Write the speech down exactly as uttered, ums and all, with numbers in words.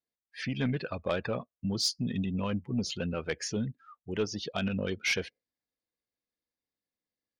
Viele Mitarbeiter mussten in die neuen Bundesländer wechseln oder sich eine neue Beschäftigung